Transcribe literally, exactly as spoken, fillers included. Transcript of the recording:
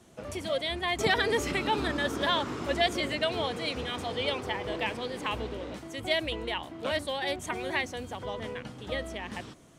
其实我今天在切换这些功能的时候，我觉得其实跟我自己平常手机用起来的感受是差不多的，直接明了，不会说哎长得太深找不到在哪，体验起来还